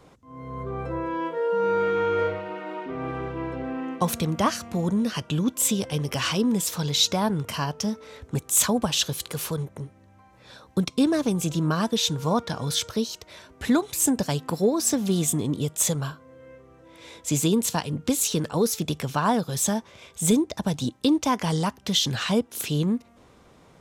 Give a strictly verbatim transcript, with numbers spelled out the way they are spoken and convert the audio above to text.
Auf dem Dachboden hat Luzi eine geheimnisvolle Sternenkarte mit Zauberschrift gefunden. Und immer wenn sie die magischen Worte ausspricht, plumpsen drei große Wesen in ihr Zimmer. Sie sehen zwar ein bisschen aus wie dicke Walrösser, sind aber die intergalaktischen Halbfeen,